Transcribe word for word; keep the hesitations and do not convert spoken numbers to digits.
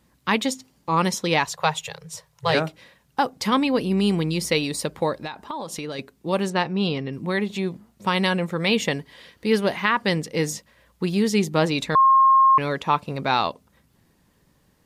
I just honestly ask questions. Like, yeah. oh, tell me what you mean when you say you support that policy. Like, what does that mean? And where did you find out information? Because what happens is we use these buzzy terms when we're talking about